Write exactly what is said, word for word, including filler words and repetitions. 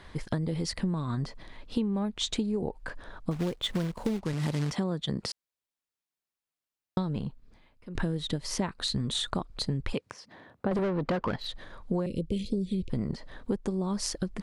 with under his command, he marched to York, of which when Colgrin had intelligence, army, composed of Saxons, Scots, and Picts, by the river Douglas, where a battle happened, with the loss of the